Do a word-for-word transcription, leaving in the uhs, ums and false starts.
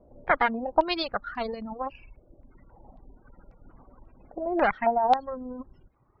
แต่ตอนนี้มันก็ไม่ดีกับใครเลยนะเว้ยกูไม่เหลือใครแล้วว่ามึง